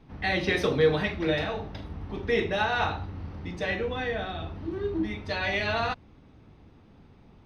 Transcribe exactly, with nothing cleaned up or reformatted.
แอร์เชียร์ส่งเมลมาให้กูแล้วกูติดนะดีใจด้วยอ่ะดีใจอ่ะ